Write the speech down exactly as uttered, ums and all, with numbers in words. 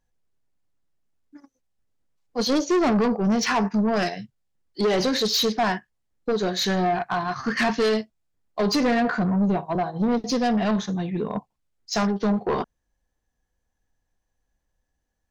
我觉得基本跟国内差不多诶，也就是吃饭，或者是啊喝咖啡。哦，这边人可能聊的，因为这边没有什么娱乐，像是中国。